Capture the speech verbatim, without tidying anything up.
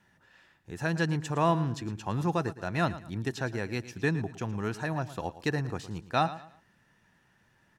사연자님처럼 지금 전소가 됐다면 임대차 계약의 주된 목적물을 사용할 수 없게 된 것이니까